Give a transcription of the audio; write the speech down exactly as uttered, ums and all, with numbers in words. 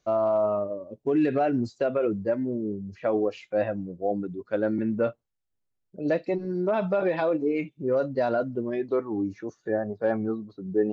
كل بقى المستقبل قدامه مشوش، فاهم، وغامض وكلام من ده. لكن الواحد بقى بيحاول ايه يودي على قد ما يقدر ويشوف، يعني فاهم، يظبط الدنيا.